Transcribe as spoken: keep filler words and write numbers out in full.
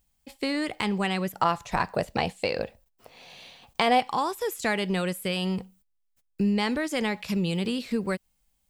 food and when I was off track with my food. And I also started noticing members in our community who were